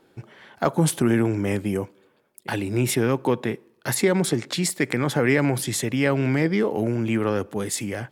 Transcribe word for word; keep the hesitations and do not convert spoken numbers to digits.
a construir un medio. Al inicio de Ocote, hacíamos el chiste que no sabríamos si sería un medio o un libro de poesía.